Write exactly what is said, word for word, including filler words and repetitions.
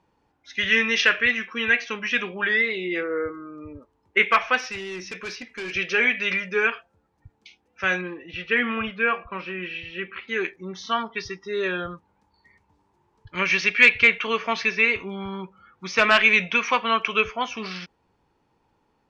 Parce qu'il y a une échappée, du coup, il y en a qui sont obligés de rouler. Et, euh, et parfois, c'est possible que j'ai déjà eu des leaders. Enfin, j'ai déjà eu mon leader quand j'ai pris... Euh, il me semble que c'était... Euh, je sais plus avec quel Tour de France c'était, où, où ça m'est arrivé deux fois pendant le Tour de France, où je,